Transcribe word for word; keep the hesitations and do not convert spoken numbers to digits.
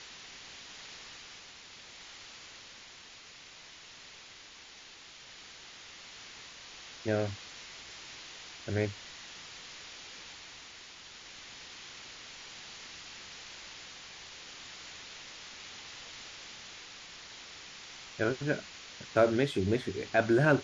آه، تمام. يا باشا، طب ماشي ماشي قبلها